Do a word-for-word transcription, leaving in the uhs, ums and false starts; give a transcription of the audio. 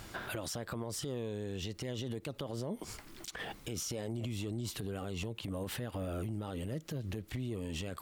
Alors ça a commencé, euh, j'étais âgé de quatorze ans et c'est un illusionniste de la région qui m'a offert euh, une marionnette. Depuis, euh, j'ai accroché